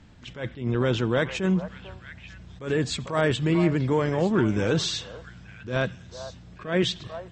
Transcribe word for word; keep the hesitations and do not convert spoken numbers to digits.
expecting the resurrection. But it surprised me, even going over this, that Christ